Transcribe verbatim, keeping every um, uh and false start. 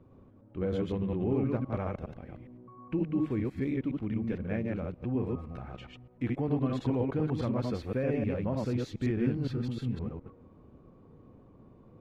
Tu és o dono do ouro e da prata, Pai. Tudo foi feito por intermédio da Tua vontade. E quando nós colocamos a nossa fé e a nossa esperança no Senhor,